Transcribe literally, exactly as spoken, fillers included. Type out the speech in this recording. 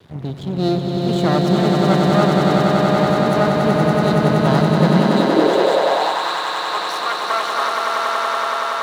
देखेंगे कि शादी में मतलब इंसान की ज़िंदगी बर्बाद करने की कोशिश